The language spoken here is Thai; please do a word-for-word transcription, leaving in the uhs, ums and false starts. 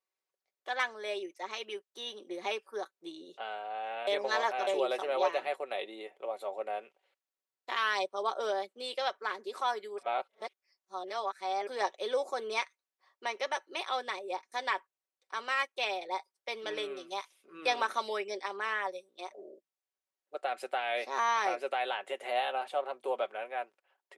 ก็ลังเลอยู่จะให้บิลกิ้งหรือให้เผือกดีอ่าเอ็มก็ชัวร์แล้วใช่ไหมว่าจะให้คนไหนดีระหว่างสองคนนั้นใช่เพราะว่าเออนี่ก็แบบหลานที่คอยดูพอเนี่ยบอกว่าแค่เผือกไอ้ลูกคนเนี้ยมันก็แบบไม่เอาไหนอ่ะขนาดอาม่าแก่และเป็นมะเร็งอย่างเงี้ยยังมาขโมยเงินอาม่าอะไรอย่างเงี้ยก็ตามสไตล์ตามสไตล์หลานแท้ๆนะชอบทำตัวแบบนั้นกัน